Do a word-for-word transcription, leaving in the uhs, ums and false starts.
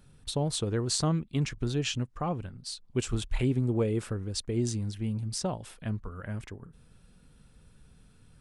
Also, there was some interposition of Providence, which was paving the way for Vespasian's being himself emperor afterward.